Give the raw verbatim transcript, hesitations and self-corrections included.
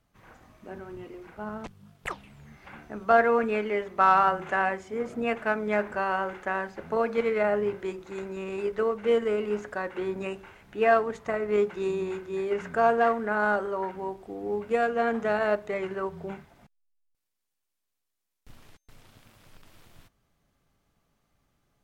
Баронелис балта, баронелис балта, снега мне калта, по деревянной бикини, иду белелис кабине, пья уставе диди, скала на ловоку, геланда пейлоку.